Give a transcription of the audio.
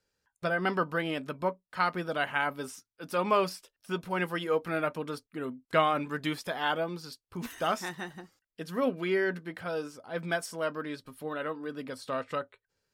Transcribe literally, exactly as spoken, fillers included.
But I remember bringing it. The book copy that I have is, it's almost to the point of where you open it up, it'll just, you know, gone, reduced to atoms, just poof, dust. It's real weird because I've met celebrities before and I don't really get starstruck.